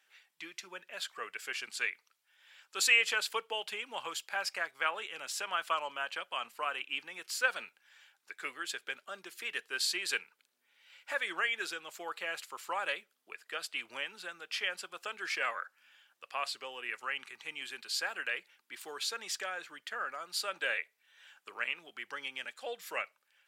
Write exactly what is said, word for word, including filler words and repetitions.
due to an escrow deficiency. The C H S football team will host Pascack Valley in a semifinal matchup on Friday evening at seven. The Cougars have been undefeated this season. Heavy rain is in the forecast for Friday, with gusty winds and the chance of a thundershower. The possibility of rain continues into Saturday before sunny skies return on Sunday. The rain will be bringing in a cold front.